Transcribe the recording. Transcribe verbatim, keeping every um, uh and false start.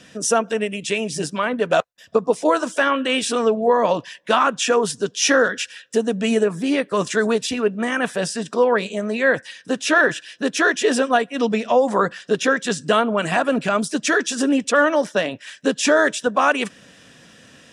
something that he changed his mind about. But before the foundation of the world, God chose the church to be the vehicle through which he would manifest his glory in the earth. The church, the church isn't like it'll be over. The church is done when heaven comes. The church is an eternal thing. The church, the body of